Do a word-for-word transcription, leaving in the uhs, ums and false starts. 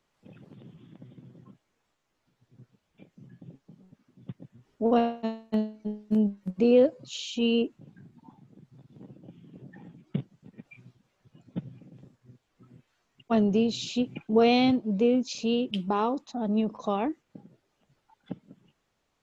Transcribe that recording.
When did she When did she when did she bought a new car?